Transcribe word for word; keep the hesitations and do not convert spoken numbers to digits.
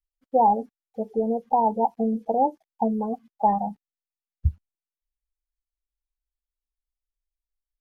social que tiene talla en tres o más caras.